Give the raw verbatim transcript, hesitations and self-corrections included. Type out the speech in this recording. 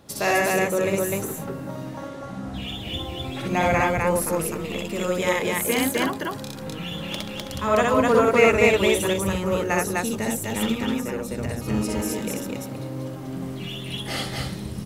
Estar dándoles la gran, gran cosa. Miren, quedó ya, ya el centro. Ahora, ahora con color verde voy a estar poniendo las hojitas también, también, pero, pero, pero,